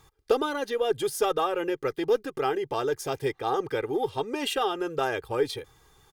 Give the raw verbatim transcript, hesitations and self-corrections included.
તમારા જેવા જુસ્સાદાર અને પ્રતિબદ્ધ પ્રાણીપાલક સાથે કામ કરવું હંમેશાં આનંદદાયક હોય છે.